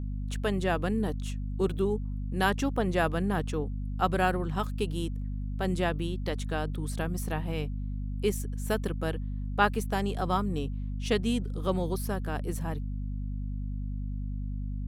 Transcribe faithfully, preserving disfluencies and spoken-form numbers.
चपंजाबन नच उर्दू नाचो पंजाबन नाचो अबरारुल हक़ के गीत पंजाबी टच का दूसरा मिसरा है। इस सत्र पर पाकिस्तानी अवाम ने शदीद ग़म-ओ-ग़ुस्सा का इज़हार